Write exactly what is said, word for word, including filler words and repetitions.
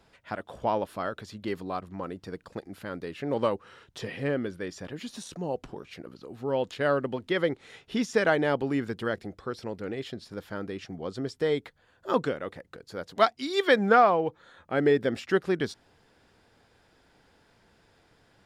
had a qualifier because he gave a lot of money to the Clinton Foundation, although to him, as they said, it was just a small portion of his overall charitable giving. He said, I now believe that directing personal donations to the foundation was a mistake. Oh, good. Okay, good. So that's, well, even though I made them strictly just